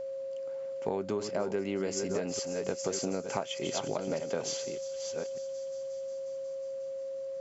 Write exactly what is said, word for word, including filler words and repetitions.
For those elderly residents, the personal touch is what matters.